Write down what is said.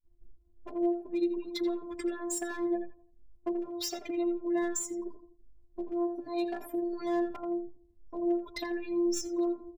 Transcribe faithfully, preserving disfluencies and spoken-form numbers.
ogwokubiri guyitibwa mukutulansanja, ogwokusatu ye mugulansigo, ogwokuna ye kafuumulamba, ogwokutaano ye muzigo,